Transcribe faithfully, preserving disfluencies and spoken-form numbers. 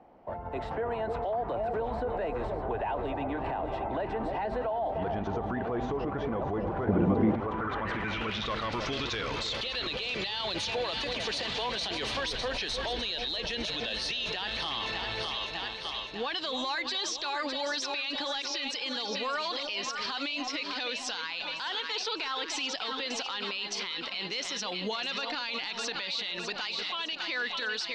Experience all the thrills of Vegas without leaving your couch. Legends has it all. Legends is a free-to-play social casino. Void for prohibited. Must be responsibly. Visit legends dot com for full details. Get in the game now and score a fifty percent bonus on your first purchase. Only at legends with a Z dot com. One of the largest Star Wars fan collections in the world is coming to Kosai. Unofficial Galaxies opens on May tenth, and this is a one-of-a-kind exhibition with iconic characters